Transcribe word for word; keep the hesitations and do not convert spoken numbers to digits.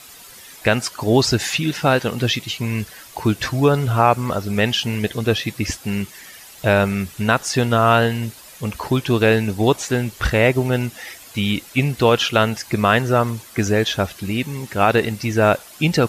ganz große Vielfalt an unterschiedlichen Kulturen haben, also Menschen mit unterschiedlichsten ähm, nationalen und kulturellen Wurzeln, Prägungen, die in Deutschland gemeinsam Gesellschaft leben, gerade in dieser Interkulturalität